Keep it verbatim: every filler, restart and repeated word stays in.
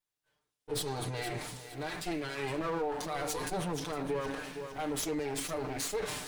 This one was made nineteen ninety, another old classic. This one's gonna do, I'm assuming it's probably Swift.